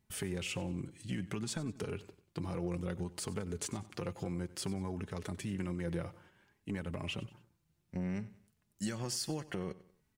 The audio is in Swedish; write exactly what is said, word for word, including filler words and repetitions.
för er som ljudproducenter de här åren där det har gått så väldigt snabbt och det har kommit så många olika alternativ inom media, i mediebranschen? Mm. Jag har svårt att